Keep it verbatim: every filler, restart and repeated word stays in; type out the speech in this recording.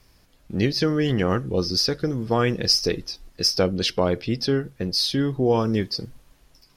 Newton Vineyard was the second wine estate established by Peter and Sue Hua Newton.